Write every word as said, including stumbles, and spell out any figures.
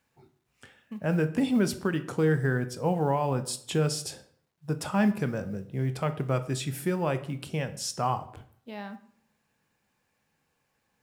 And the theme is pretty clear here. It's overall, it's just the time commitment. You know, you talked about this. You feel like you can't stop. Yeah.